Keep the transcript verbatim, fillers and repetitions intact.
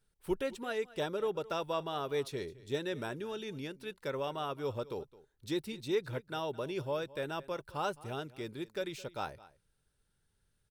ફૂટેજમાં એક કૅમેરો બતાવવામાં આવે છે જેને મેન્યુઅલી નિયંત્રિત કરવામાં આવ્યો હતો જેથી જે ઘટનાઓ બની હોય તેના પર ખાસ ધ્યાન કેન્દ્રિત કરી શકાય.